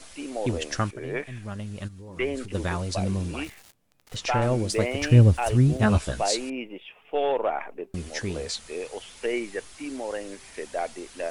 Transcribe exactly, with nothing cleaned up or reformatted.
He was trumpeting and running and roaring through the valleys in the moonlight. His trail was like the trail of three elephants in the trees.